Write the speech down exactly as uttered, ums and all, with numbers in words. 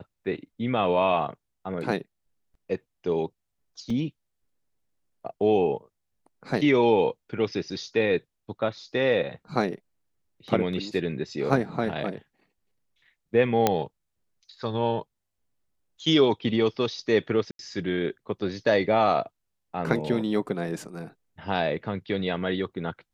で、今は、あの、はい。えっと、木を、はい。木をプロセスして、溶かして、はい。パル紐にプにし、してるんですはいよ。はい。はいはい。でも、その木を切り落としてプロセスすること自体が、あ環境の、に良くないですよね。はい、環境にあまり良くなく